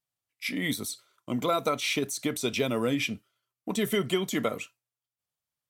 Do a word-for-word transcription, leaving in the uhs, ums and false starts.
Jesus, I'm glad that shit skips a generation. What do you feel guilty about?